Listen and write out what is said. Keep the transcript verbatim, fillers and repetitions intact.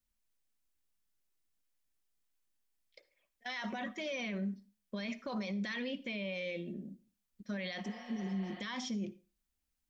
No, y aparte, podés comentar, viste, el- sobre la trama de los detalles